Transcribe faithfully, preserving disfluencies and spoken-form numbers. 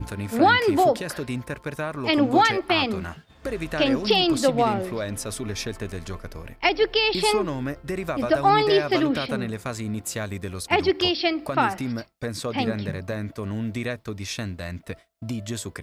Anthony Frankie fu chiesto di interpretarlo con voce atona per evitare ogni possibile influenza sulle scelte del giocatore. Il suo nome derivava da un'idea valutata nelle fasi iniziali dello sviluppo, quando il team pensò di rendere Denton un diretto discendente di Gesù Cristo.